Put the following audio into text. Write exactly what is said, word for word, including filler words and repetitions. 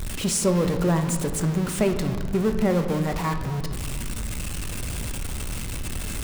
She saw at a glance that something fatal, irreparable had happened.